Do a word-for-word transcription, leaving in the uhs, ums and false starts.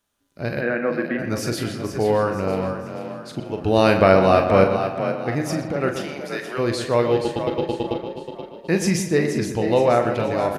I, I know they beat the Sisters of the Poor and uh, School of the Blind by a lot, but against these better teams, they've really struggled. N C State is below average on the offense.